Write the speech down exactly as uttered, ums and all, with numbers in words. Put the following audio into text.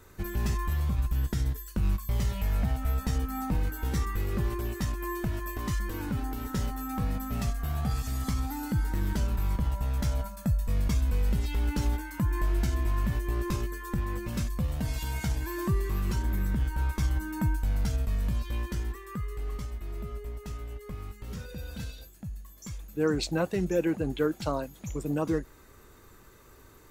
There is nothing better than dirt time with another